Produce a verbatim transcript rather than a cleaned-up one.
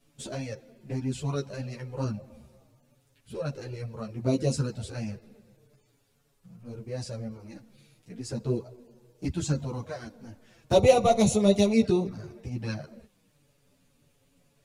ayat dari surat Ali Imran. Surat Ali Imran dibaca seratus ayat. Luar biasa memang ya. Jadi satu itu satu rakaat. Nah, tapi apakah semacam itu? Nah, tidak.